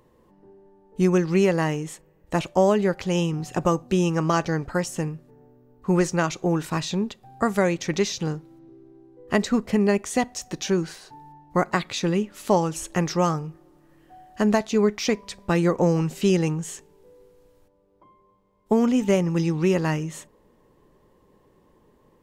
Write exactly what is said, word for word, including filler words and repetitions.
You will realise that all your claims about being a modern person, who is not old-fashioned or very traditional, and who can accept the truth, were actually false and wrong, and that you were tricked by your own feelings. Only then will you realise